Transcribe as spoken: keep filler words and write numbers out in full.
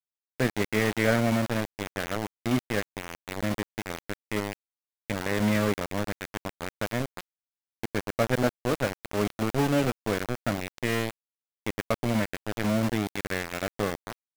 pues llegue, llega el momento en el que se haga justicia, que llegue un investigador pues, que, que no le dé miedo, digamos, a meterse con toda esta gente, y pues sepa hacer las cosas, o incluso uno de los poderosos también que, que sepa cómo meterse a ese mundo y, y revelar a todos, ¿no?